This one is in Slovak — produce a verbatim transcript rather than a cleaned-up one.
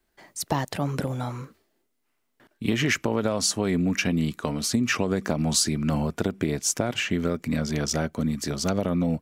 s pátrom Brunom. Ježiš povedal svojim učeníkom: Syn človeka musí mnoho trpieť, starší veľkňazi a zákonníci ho zavrhnú,